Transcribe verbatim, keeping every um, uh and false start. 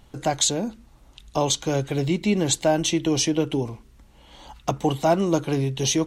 taxa als que acreditin estar en situació d'atur, aportant l'acreditació